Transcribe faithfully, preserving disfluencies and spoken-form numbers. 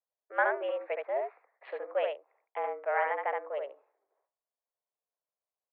mung bean fritters, soon kueh, and peranakan kueh.